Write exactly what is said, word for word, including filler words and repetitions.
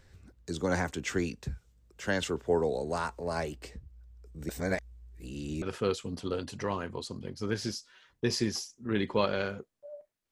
is going to have to treat transfer portal a lot like the the first one to learn to drive or something. So this is this is really quite a